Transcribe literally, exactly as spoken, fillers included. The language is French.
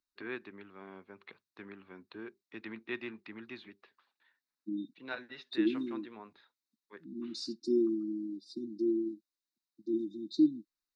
deux et deux mille vingt-quatre, deux mille vingt-deux et deux mille dix-huit. Oui. Finaliste et champion du monde. Oui. C'était fin de, de l'aventure.